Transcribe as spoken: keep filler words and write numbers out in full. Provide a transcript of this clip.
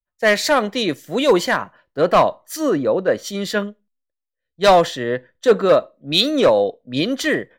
在上帝福佑下得到自由的新生，要使这个民有、民治、